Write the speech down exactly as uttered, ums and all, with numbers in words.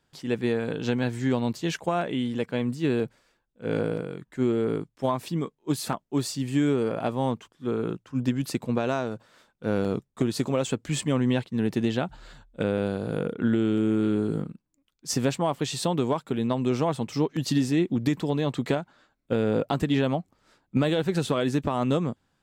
qu'il avait euh, jamais vu en entier, je crois, et il a quand même dit euh, euh, que pour un film aussi, enfin, aussi vieux, euh, avant tout le, tout le début de ces combats-là, euh, euh, que ces combats-là soient plus mis en lumière qu'ils ne l'étaient déjà, euh, le... c'est vachement rafraîchissant de voir que les normes de genre, elles sont toujours utilisées, ou détournées en tout cas, euh, intelligemment, malgré le fait que ça soit réalisé par un homme.